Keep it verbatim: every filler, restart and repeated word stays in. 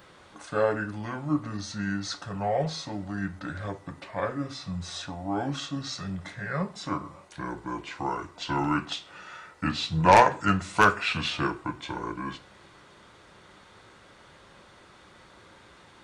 Fatty liver disease can also lead to hepatitis and cirrhosis and cancer. Yeah, that's right. So it's, it's not infectious hepatitis.